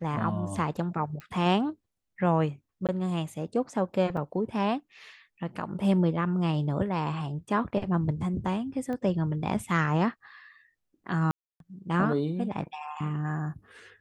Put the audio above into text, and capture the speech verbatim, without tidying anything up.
là Ờ, ông xài trong vòng một tháng, rồi bên ngân hàng sẽ chốt sao kê vào cuối tháng, rồi cộng thêm mười lăm ngày nữa là hạn chót để mà mình thanh toán cái số tiền mà mình đã xài á. Ờ, hợp đó với lý. lại là